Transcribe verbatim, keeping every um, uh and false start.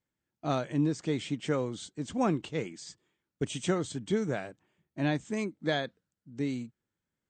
Uh, in this case, she chose, it's one case, but she chose to do that. And I think that the